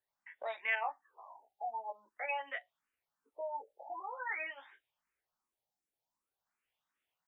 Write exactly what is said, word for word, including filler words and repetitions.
right now. Um, and so Kamala is